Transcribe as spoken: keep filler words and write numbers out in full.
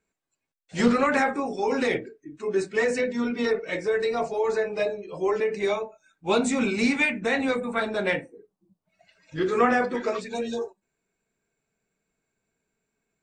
You do not have to hold it. To displace it, you will be exerting a force and then hold it here. Once you leave it, then you have to find the net field. You do not have to consider your